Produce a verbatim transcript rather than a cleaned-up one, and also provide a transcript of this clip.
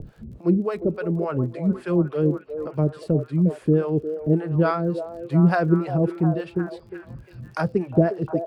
When you wake up in the morning, do you feel good about yourself? Do you feel energized? Do you have any health conditions? I think that is the